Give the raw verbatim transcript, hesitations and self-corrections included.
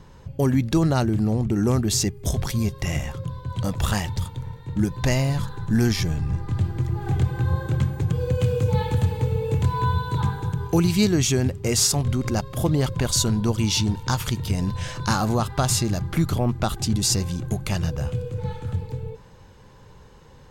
On lui donna le nom de l'un de ses propriétaires, un prêtre, le Père Lejeune. Olivier Lejeune est sans doute la première personne d'origine africaine à avoir passé la plus grande partie de sa vie au Canada.